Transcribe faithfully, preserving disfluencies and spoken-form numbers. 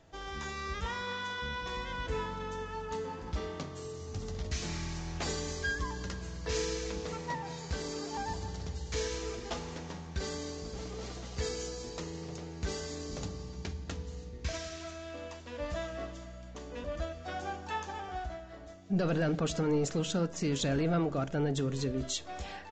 Dobar dan, poštovani slušalci, želim vam Gordana Đurđević.